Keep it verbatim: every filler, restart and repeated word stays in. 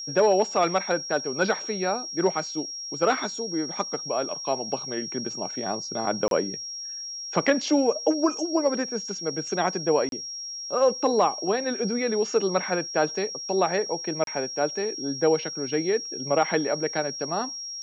الدواء وصل على المرحلة الثالثة ونجح فيها بيروح على السوق، وإذا راح على السوق بيحقق بقى الأرقام الضخمة اللي الكل بيصنع فيها عن الصناعة الدوائية. فكنت شو أول أول ما بديت أستثمر بالصناعات الدوائية اطلع وين الأدوية اللي وصلت للمرحلة الثالثة، اطلع هيك أوكي المرحلة الثالثة الدواء شكله جيد، المراحل اللي قبلها كانت تمام،